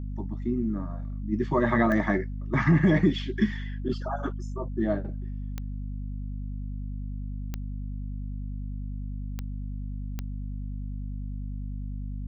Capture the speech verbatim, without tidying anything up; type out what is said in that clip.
طباخين آه، بيضيفوا اي حاجه على اي حاجه. مش مش عارف بالظبط يعني.